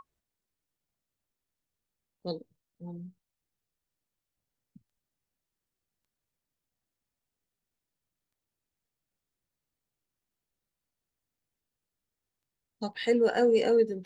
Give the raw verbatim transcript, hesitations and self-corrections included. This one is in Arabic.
يلا. مم. طب حلو قوي قوي ده.